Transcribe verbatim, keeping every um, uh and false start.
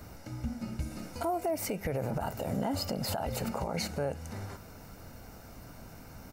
Oh, they're secretive about their nesting sites, of course, but